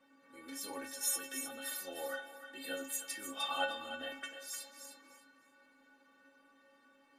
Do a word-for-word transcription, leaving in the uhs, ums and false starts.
We resorted to sleeping on the floor because it's too hot on the mattress.